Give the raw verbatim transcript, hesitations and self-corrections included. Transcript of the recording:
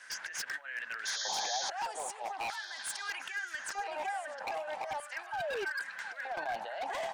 disappointed in the results, guys. That was super fun. Let's do it again. Let's do it again. Let's do it again. Let's do it again. We're here Monday.